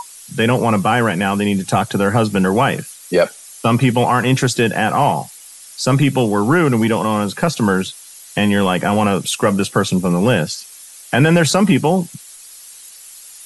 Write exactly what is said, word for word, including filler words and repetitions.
they don't want to buy right now. They need to talk to their husband or wife. Yep. Some people aren't interested at all. Some people were rude and we don't know them as customers. And you're like, I want to scrub this person from the list. And then there's some people